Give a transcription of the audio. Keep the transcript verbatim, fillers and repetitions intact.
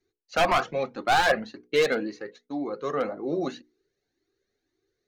Samas muutub äärmiselt keeruliseks tuua turule uusi